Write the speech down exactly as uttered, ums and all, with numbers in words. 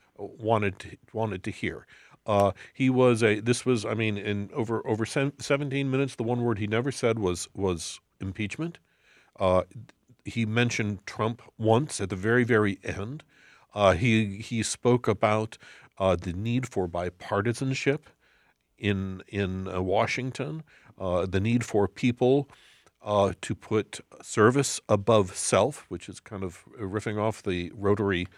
wanted to, wanted to hear. Uh, he was a. This was, I mean, in over over seventeen minutes, the one word he never said was was impeachment. Uh, he mentioned Trump once at the very very end. Uh, he he spoke about uh, the need for bipartisanship in in uh, Washington, uh, the need for people uh, to put service above self, which is kind of riffing off the Rotary